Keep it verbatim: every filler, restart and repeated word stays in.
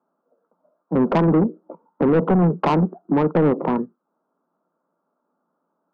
En canvi, emeten un cant molt penetrant.